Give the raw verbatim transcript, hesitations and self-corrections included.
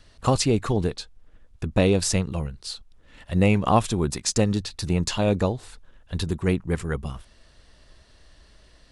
Cartier called it the Bay of Saint Lawrence, a name afterwards extended to the entire Gulf and to the great river above.